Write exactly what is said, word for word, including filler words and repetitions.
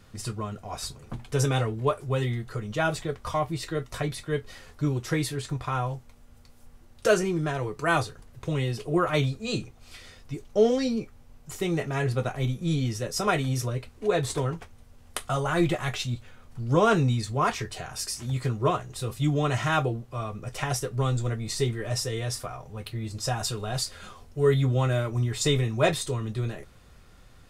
needs to run awesomely. Doesn't matter what, whether you're coding JavaScript, CoffeeScript, TypeScript, Google Tracers compile. Doesn't even matter what browser. The point is, or I D E. The only thing that matters about the I D E is that some I D Es like WebStorm allow you to actually run these watcher tasks that you can run. So if you want to have a, um, a task that runs whenever you save your S A S file, like you're using S A S or less, or you want to, when you're saving in WebStorm and doing that